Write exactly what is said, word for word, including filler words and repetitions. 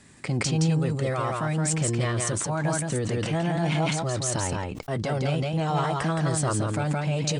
Continue with their offerings can now support us through the Canada Helps website. A Donate Now icon is on the front page of